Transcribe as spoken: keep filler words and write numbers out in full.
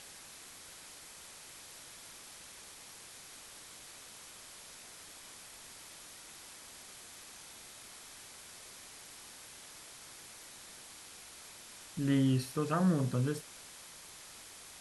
Listo, Samu. Entonces